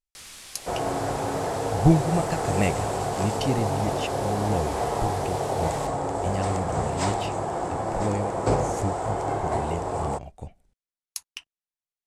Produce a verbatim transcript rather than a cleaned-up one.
Bungu ma Kakamega nitiere liech moloyo bunge moko. Inyalo yudo liech, apuoyo, ofuko kod lee mamoko.